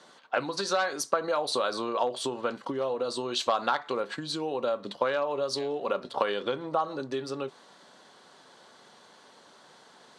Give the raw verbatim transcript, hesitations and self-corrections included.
Also muss ich sagen, ist bei mir auch so. Also auch so, wenn früher oder so, ich war nackt oder Physio oder Betreuer oder so oder Betreuerin dann in dem Sinne.